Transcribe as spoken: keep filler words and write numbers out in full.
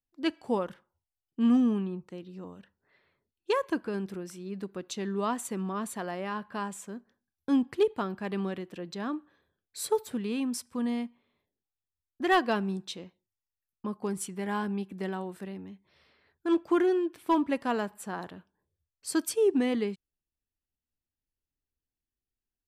decor, nu un interior. Iată că într-o zi, după ce luase masa la ea acasă, în clipa în care mă retrăgeam, soțul ei îmi spune: „Dragă amice,” mă considera amic de la o vreme, „în curând vom pleca la țară. Soției mele